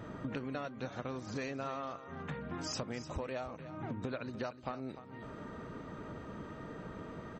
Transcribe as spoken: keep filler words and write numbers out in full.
دمنا دحر الزينة سمين كوريا بلع الجابان